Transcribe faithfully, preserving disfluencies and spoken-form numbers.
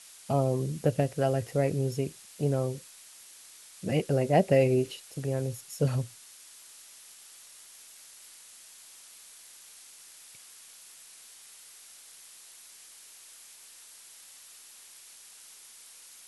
Um, the fact that I like to write music, you know, ma- like at that age, to be honest. So,